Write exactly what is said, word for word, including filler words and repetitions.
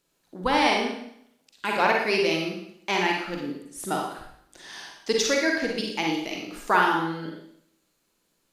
when I got a craving and I couldn't smoke. The trigger could be anything from